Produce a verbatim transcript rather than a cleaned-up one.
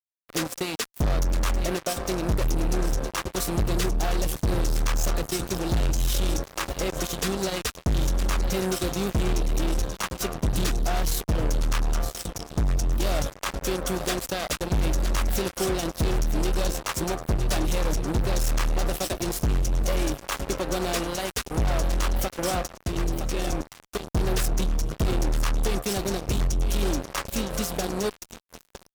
Insane, fuck. Ain't no bad thing, you got any moves. Pussy nigga knew I left skills. Suck a dick, you were like shit. Hey bitch, you like me. Hey nigga, do you hate it? Take the deep ass swear. Yeah, feel too gangsta at the mic. Feel cool and chill, niggas. Smoke and hero, niggas. Motherfucker instinct, hey. People gonna like rap. Fuck rap in the game. Think you know it's big king. Think you're not gonna be king. Feel this bad note.